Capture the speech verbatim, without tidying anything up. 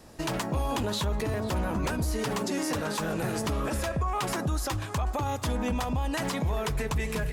N'a choqué pas, même si on dit c'est la jeunesse. Et c'est bon, c'est tout ça. Papa, tu be ma manette, tu portes tes piquets.